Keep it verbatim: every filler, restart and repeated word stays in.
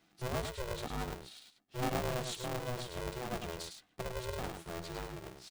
The moisture was honest. He had only a small dose of intelligence, but it was enough for his enemies.